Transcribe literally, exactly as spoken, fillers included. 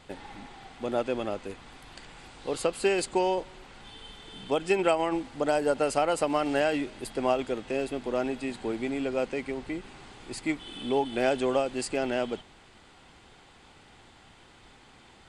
बनाते बनाते। और सबसे इसको वर्जिन रावण बनाया जाता है, सारा सामान नया इस्तेमाल करते हैं, इसमें पुरानी चीज़ कोई भी नहीं लगाते, क्योंकि इसकी लोग नया जोड़ा जिसके यहाँ नया बच्चा